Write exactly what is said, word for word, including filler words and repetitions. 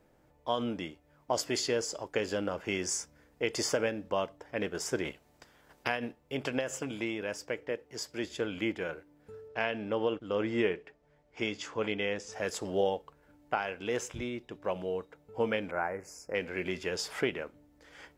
on the auspicious occasion of his eighty-seventh birth anniversary. An internationally respected spiritual leader and Nobel laureate, His Holiness has worked tirelessly to promote human rights and religious freedom.